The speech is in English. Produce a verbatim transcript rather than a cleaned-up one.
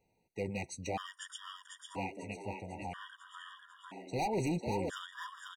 their next job. And it's looking like. So that was equally